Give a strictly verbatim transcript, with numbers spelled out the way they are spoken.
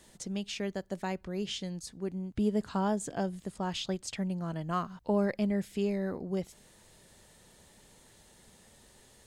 to make sure that the vibrations wouldn't be the cause of the flashlights turning on and off or interfere with